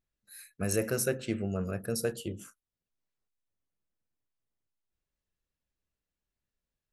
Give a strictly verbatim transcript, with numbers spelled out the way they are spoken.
Mas é cansativo, mano, é cansativo.